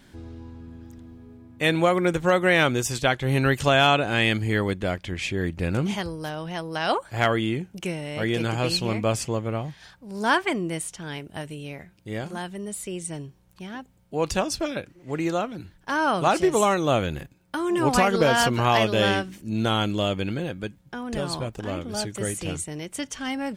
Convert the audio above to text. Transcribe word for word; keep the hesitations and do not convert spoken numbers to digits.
And welcome to the program. This is Doctor Henry Cloud. I am here with Doctor Sherry Denham. Hello, hello. How are you? Good. Are you in the hustle and bustle of it all? Loving this time of the year. Yeah? Loving the season. Yeah. Well, tell us about it. What are you loving? Oh, A lot just, of people aren't loving it. Oh, no, We'll talk I about love, some holiday love, non-love in a minute, but oh, tell no, us about the love. I love it's a great the season. Time. It's a time of